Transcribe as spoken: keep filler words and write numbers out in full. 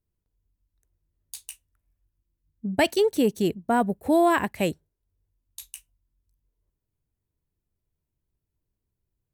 Baƙin keke babu kowa a kai.